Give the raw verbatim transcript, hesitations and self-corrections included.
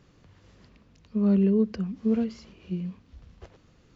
валюта в россии